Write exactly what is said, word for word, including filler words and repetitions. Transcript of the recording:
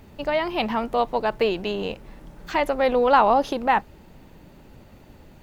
นี่ก็ยังเห็นทำตัวปกติดีใครจะไปรู้ล่ะว่าเขาคิดแบบ